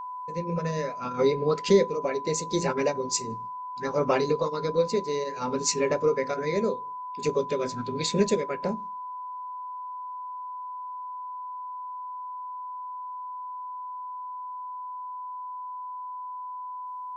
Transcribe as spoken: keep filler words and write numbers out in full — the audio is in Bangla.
সেদিন মানে আহ, ওই মদ খেয়ে পুরো বাড়িতে এসে কি ঝামেলা করছে। মানে ওর বাড়ির লোক আমাকে বলছে যে আমাদের ছেলেটা পুরো বেকার হয়ে গেল, কিছু করতে পারছে না। তুমি কি শুনেছো ব্যাপারটা?